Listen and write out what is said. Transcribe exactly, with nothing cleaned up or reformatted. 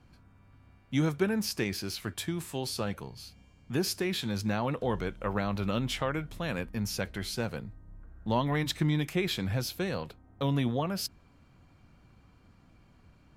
You have been in stasis for two full cycles. This station is now in orbit around an uncharted planet in Sector seven. Long-range communication has failed. Only one is